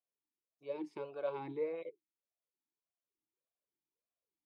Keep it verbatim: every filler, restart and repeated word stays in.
यार संग्रहालय